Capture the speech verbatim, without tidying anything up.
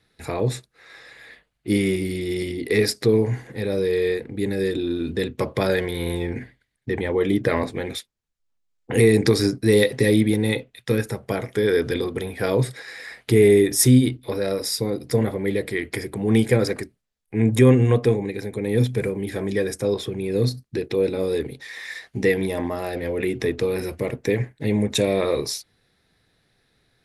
House. Y esto era de, viene del, del papá de mi, de mi abuelita, más o menos. Eh, entonces, de, de ahí viene toda esta parte de, de los House que sí, o sea, son toda una familia que, que se comunica, o sea, que mm, yo no tengo comunicación con ellos, pero mi familia de Estados Unidos, de todo el lado de mi, de mi mamá, de mi abuelita y toda esa parte, hay muchas